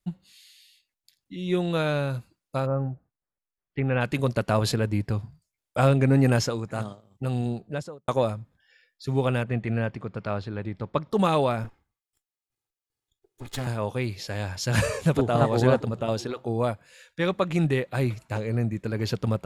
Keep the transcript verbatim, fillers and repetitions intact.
Yung, ah, parang tingnan natin kung tatawa sila dito. Parang gano'n yung nasa utak Oo. ng nasa utak ko, ah. Subukan natin, tingnan natin kung tatawa sila dito. 'Pag tumawa, putya, okey, saya. Sa napatawa ko sila, tumatawa sila, kuha. Pero 'pag hindi, ay tangina hindi talaga siya tumatawa.